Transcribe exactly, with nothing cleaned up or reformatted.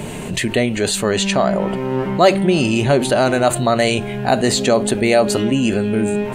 too dangerous for his child. Like me, he hopes to earn enough money at this job to be able to leave and move